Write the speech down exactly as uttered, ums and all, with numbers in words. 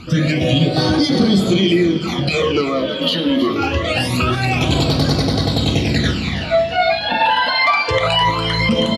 И пристрелил бедного чунгу.